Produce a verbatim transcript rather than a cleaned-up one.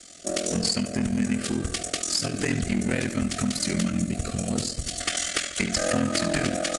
when something meaningful, something irrelevant comes to your mind because it's fun to do.